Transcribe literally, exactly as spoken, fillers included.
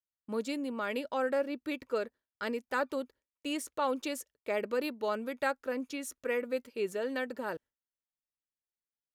म्हजी निमाणी order repeat कर आनी तातूंत तीस पाउंचीस Cadbury Bournvita crunchy spread with hazelnut घाल.